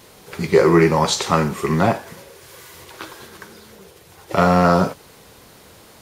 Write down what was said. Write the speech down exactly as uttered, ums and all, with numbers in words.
You get a really nice tone from that. Uh,